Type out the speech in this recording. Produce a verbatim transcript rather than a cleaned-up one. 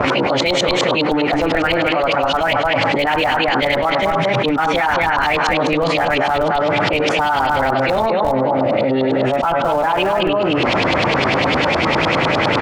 consenso y en comunicación permanente con los trabajadores del área de deporte, y en base a, a este motivo se ha realizado esta colaboración con el reparto horario y